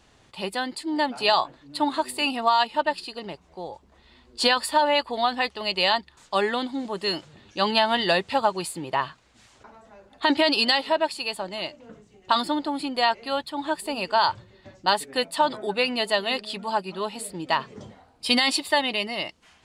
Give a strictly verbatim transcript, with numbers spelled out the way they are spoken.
대전 충남 지역 총학생회와 협약식을 맺고 지역 사회 공헌 활동에 대한 언론 홍보 등 역량을 넓혀가고 있습니다. 한편 이날 협약식에서는 방송통신대학교 총학생회가 마스크 천오백여 장을 기부하기도 했습니다. 지난 십삼일에는